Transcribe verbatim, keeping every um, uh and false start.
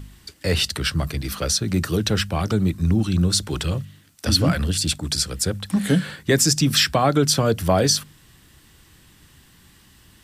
Echt Geschmack in die Fresse. Gegrillter Spargel mit Nuri-Nussbutter. Das mhm. war ein richtig gutes Rezept. Okay. Jetzt ist die Spargelzeit weiß.